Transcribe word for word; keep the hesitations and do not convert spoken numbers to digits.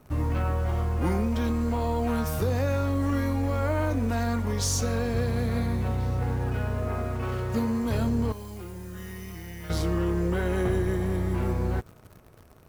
Wounded more with every word that we say. The memories remain.